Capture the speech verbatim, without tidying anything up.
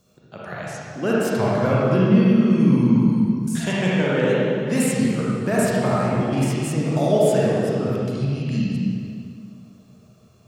a prize. Let's talk about the news. This year, Best Buy will be ceasing all sales of D V Ds.